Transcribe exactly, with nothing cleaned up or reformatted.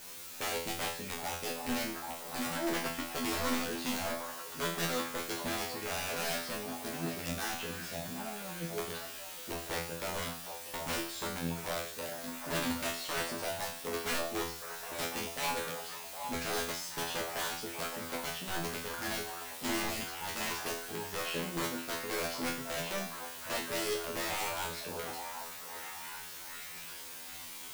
Like, they, they are stories.